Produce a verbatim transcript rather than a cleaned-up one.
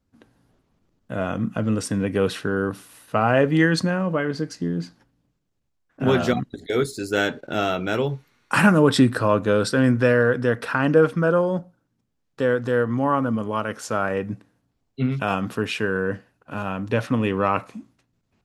Um, I've been listening to Ghost for five years now, five or six years. What genre Um, is Ghost? Is that uh, metal? I don't know what you'd call Ghost. I mean, they're they're kind of metal. They're they're more on the melodic side, Hmm. um, for sure. Um, definitely rock.